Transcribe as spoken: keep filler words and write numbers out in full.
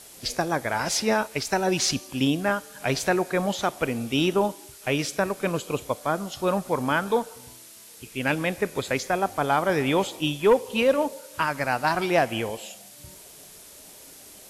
Ahí está la gracia, ahí está la disciplina, ahí está lo que hemos aprendido, ahí está lo que nuestros papás nos fueron formando. Y finalmente, pues ahí está la palabra de Dios. Y yo quiero agradarle a Dios.